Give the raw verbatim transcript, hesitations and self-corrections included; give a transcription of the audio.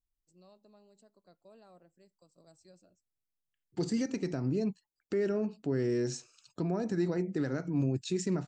no toman mucha Coca-Cola o refrescos o gaseosas. Pues fíjate que también, pero pues como te digo, hay de verdad muchísima